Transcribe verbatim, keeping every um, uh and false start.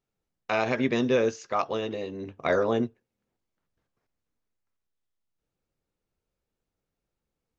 Uh, have you been to Scotland and Ireland?